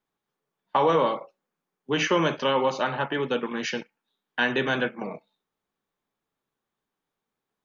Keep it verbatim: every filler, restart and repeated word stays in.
However, Vishwamitra was unhappy with the donation and demanded more.